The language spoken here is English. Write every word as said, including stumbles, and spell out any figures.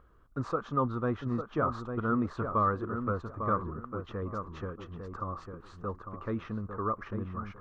And such an observation is just, but only so far as it refers to the government, which aids the Church in its task of stultification and corruption in Russia.